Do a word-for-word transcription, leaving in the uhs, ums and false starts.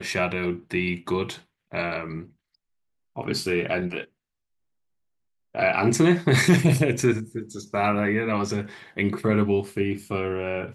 shadowed the good, um, obviously, and uh, Anthony to, to start. Like, you know, it was an incredible fee for uh,